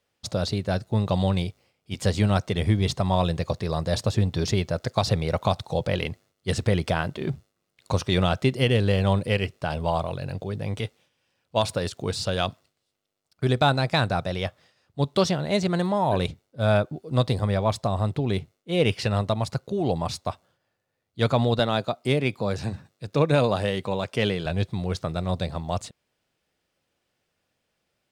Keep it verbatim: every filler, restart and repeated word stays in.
siitä, että kuinka moni itse asiassa Unitedin hyvistä maalintekotilanteesta syntyy siitä, että Casemiro katkoo pelin ja se peli kääntyy, koska United edelleen on erittäin vaarallinen kuitenkin vastaiskuissa ja ylipäätään kääntää peliä. Mutta tosiaan ensimmäinen maali Nottinghamia vastaanhan tuli Eriksen antamasta kulmasta, joka muuten aika erikoisen ja todella heikolla kelillä. Nyt muistan tämän Nottingham-matsin.